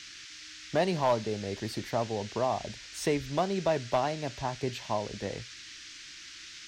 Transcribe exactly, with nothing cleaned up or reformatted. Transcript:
Many holidaymakers who travel abroad save money by buying a package holiday.